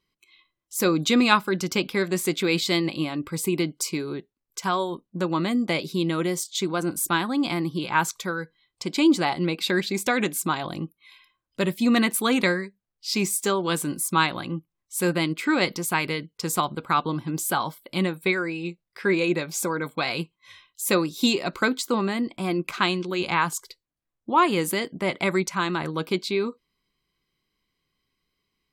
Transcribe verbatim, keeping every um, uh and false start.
So Jimmy offered to take care of the situation and proceeded to tell the woman that he noticed she wasn't smiling, and he asked her to change that and make sure she started smiling. But a few minutes later, she still wasn't smiling. So then Truett decided to solve the problem himself in a very creative sort of way. So he approached the woman and kindly asked, "Why is it that every time I look at you,